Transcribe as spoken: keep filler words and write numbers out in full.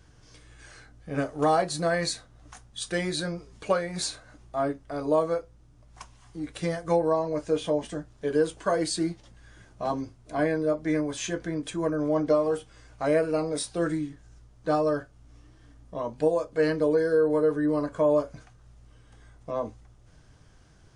And it rides nice, stays in place. I, I love it. You can't go wrong with this holster. It is pricey. Um, I ended up being with shipping two hundred one dollars. I added on this thirty dollar uh, bullet bandolier, or whatever you want to call it. Um,